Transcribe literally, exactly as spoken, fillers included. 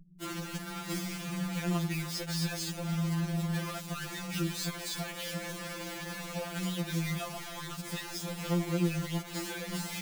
I want to be successful. I want to find true satisfaction. I want to know all the things that nobody wants to do.